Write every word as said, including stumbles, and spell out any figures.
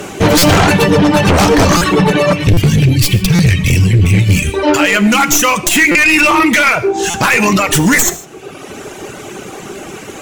Mister Tire Dealer near you. I am not your king any longer! I will not risk